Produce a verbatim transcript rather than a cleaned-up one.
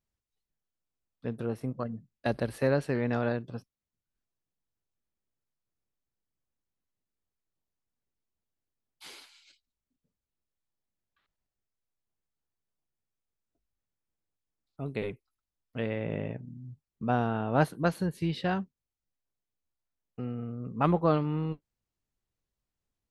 dentro de cinco años. La tercera se viene ahora dentro de... Ok. Eh, va, va, va sencilla. Mm, vamos con